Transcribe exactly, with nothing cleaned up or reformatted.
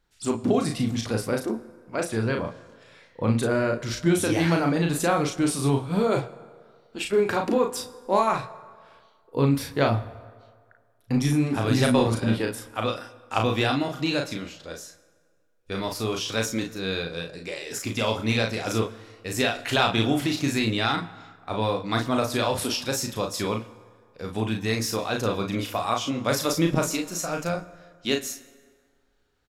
so positiven Stress, weißt du? Weißt du ja selber. Und äh, du spürst dann ja. irgendwann am Ende des Jahres, spürst du so, ich bin kaputt. Oh. Und ja, in diesem aber ich habe auch bin ich jetzt. Aber, aber wir haben auch negativen Stress. Wir haben auch so Stress mit, äh, es gibt ja auch negativ, also es ist ja klar, beruflich gesehen ja, aber manchmal hast du ja auch so Stresssituationen, wo du denkst so, Alter, wollt ihr mich verarschen? Weißt du, was mir passiert ist, Alter? Jetzt,